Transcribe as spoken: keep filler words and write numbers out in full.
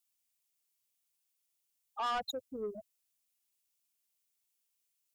Aa, çok iyi.